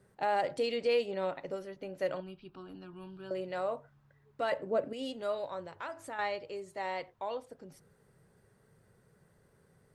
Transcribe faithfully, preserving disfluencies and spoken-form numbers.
Uh, day to day, you know, those are things that only people in the room really know. But what we know on the outside is that all of the